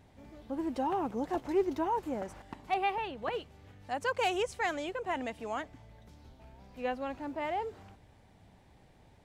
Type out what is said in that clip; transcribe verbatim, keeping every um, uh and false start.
Look at the dog. Look how pretty the dog is. Hey, hey, hey, wait. That's okay. He's friendly. You can pet him if you want. You guys want to come pet him?